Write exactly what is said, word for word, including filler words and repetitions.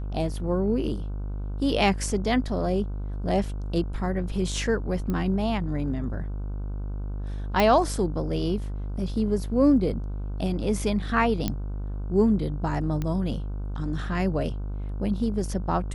as were we. He accidentally left a part of his shirt with my man, remember. I also believe that he was wounded and is in hiding, wounded by Maloney on the highway when he was about to